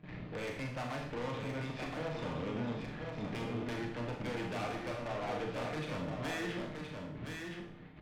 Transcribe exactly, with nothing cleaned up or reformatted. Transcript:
é, quem está mais próximo dessa situação. Eu não, não tenho tanta prioridade para falar dessa questão. Vejo, vejo